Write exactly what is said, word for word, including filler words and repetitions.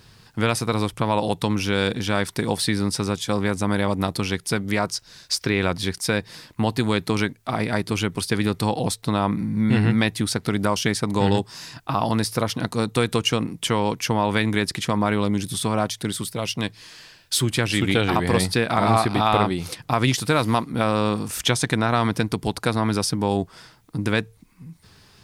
Veľa sa teraz rozprávalo o tom, že, že aj v tej off-season sa začal viac zameriavať na to, že chce viac strieľať, že chce, motivuje to, že aj, aj to, že proste videl toho Austona mm-hmm. Matthewsa, ktorý dal šesťdesiat gólov mm-hmm. a on je strašne, ako, to je to, čo, čo, čo mal Wayne Gretzky, čo mal Mario Lemieux, že to sú hráči, ktorí sú strašne súťaživí, súťaživí a proste a, a, musí byť prvý. A, a vidíš to teraz, mám, v čase, keď nahrávame tento podcast, máme za sebou dve